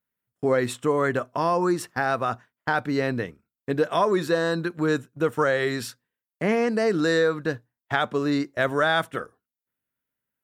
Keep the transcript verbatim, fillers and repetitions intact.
for a story to always have a happy ending and to always end with the phrase, "and they lived happily ever after."